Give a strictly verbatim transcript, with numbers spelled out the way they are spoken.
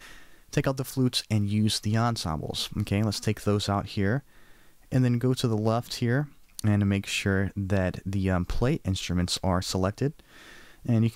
take out the flutes and use the ensembles. Okay, let's take those out here, and then go to the left here and make sure that the um, plate instruments are selected. And you can